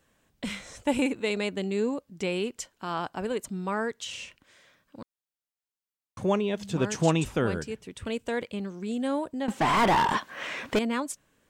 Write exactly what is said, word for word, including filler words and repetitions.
they they made the new date. Uh, I believe it's March twentieth to March the twenty-third. twentieth through twenty-third in Reno, Nevada. They announced